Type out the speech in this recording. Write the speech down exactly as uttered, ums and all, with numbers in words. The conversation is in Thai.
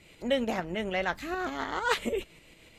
หนึ่งแถมหนึ่งเลยเหรอคะ